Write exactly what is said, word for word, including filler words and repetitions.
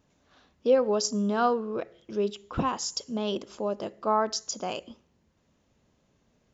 There was no re request made for the guard today.